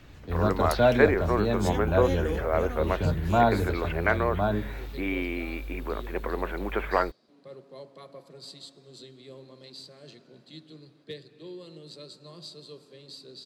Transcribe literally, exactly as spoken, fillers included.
problemas serios, ¿no? En estos momentos, cada vez además crecen los enanos y, y bueno, tiene problemas en muchos flancos. Para o qual Papa Francisco nos enviou uma mensagem com o título Perdoa-nos as nossas ofensas